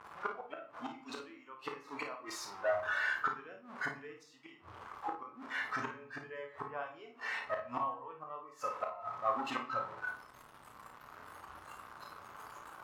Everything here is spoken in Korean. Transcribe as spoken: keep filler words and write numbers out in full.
그걸 보면 이 구절을 이렇게 소개하고 있습니다. 그들은 그들의 집이 혹은 그들은 그들의 고향인 엠마오로 향하고 있었다라고 기록합니다.